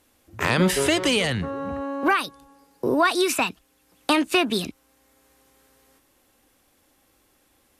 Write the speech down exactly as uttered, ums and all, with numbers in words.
Amphibian. Right. What you said. Amphibian.